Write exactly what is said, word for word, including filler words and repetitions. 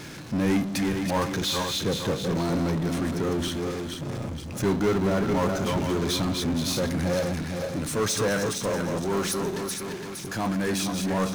Nate, Marcus stepped up the line and made good free throws. Uh, feel good about it. Marcus was really something in the second half. In the first half, it's probably the worst. The combination of Marcus